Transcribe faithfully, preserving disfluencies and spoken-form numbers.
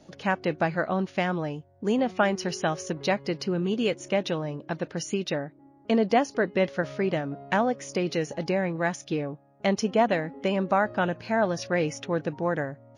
captive by her own family, Lena finds herself subjected to immediate scheduling of the procedure. In a desperate bid for freedom, Alex stages a daring rescue, and together they embark on a perilous race toward the border.